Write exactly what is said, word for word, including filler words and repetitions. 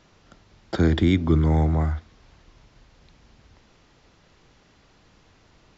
три гнома